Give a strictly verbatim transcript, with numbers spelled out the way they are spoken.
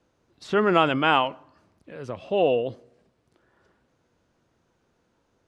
Sermon on the Mount as a whole